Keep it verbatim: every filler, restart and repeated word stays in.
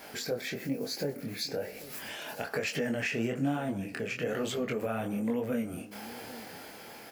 zůstat všechny ostatní vztahy. A každé naše jednání, každé rozhodování, mluvení